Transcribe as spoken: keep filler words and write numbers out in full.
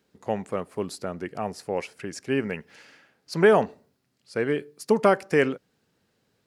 kom för en fullständig ansvarsfriskrivning. Som det säger vi stort tack till